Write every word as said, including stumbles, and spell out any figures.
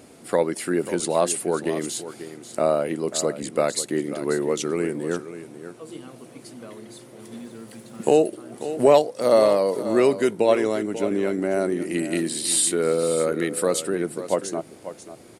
probably three of his last four games. Uh, he looks like he's back skating the way he was early in the year. How's he handle the peaks and valleys? Oh, well, uh, real good body language on the young man. He, he's, uh, I mean, frustrated. The puck's not.